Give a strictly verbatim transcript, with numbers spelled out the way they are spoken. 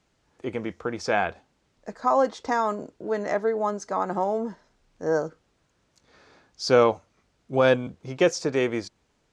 it can be pretty sad. A college town when everyone's gone home? Ugh. So when he gets to Davy's